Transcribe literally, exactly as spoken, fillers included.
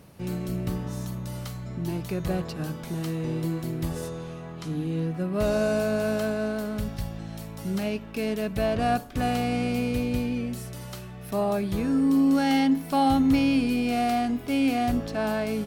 Make a better place. Heal the world, make it a better place for you and for me and the entire